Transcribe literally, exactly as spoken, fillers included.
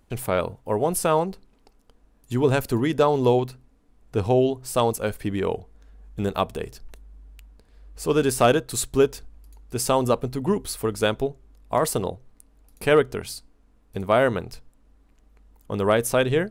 file or one sound, you will have to re-download the whole sounds F P B O in an update. So they decided to split the sounds up into groups. For example, arsenal, characters, environment. On the right side here,